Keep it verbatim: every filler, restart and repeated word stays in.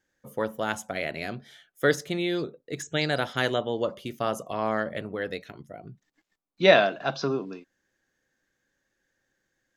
fourth last biennium. First, can you explain at a high level what P FAS are and where they come from? Yeah, absolutely.